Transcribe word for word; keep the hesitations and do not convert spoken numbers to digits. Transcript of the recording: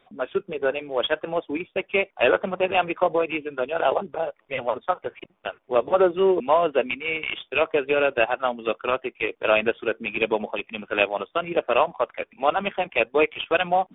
مسعود میدانیم موشت ما سوئیس که ایالات متحده آمریکا باید این زندانیان اول به افغانستان تسلیم کنند و بعد از او ما زمینه اشتراک زیاد در هر نوع مذاکراتی که در آینده صورت میگیره با مخالفین مثل افغانستان را فراهم خواهد کرد. ما نمیخوایم که اتباع کشور ما